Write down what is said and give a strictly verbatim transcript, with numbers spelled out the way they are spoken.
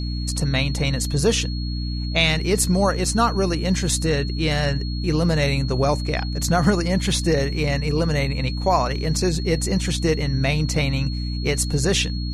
to maintain its position. And it's more, it's not really interested in eliminating the wealth gap. It's not really interested in eliminating inequality. It's, it's interested in maintaining its position.